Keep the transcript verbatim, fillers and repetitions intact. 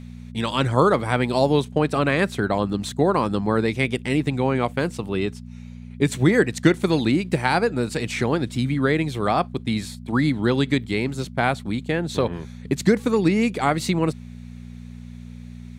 you know, unheard of, having all those points unanswered on them, scored on them, where they can't get anything going offensively. It's it's weird. It's good for the league to have it, and it's, it's showing the T V ratings are up with these three really good games this past weekend. So mm-hmm. it's good for the league. Obviously, you want to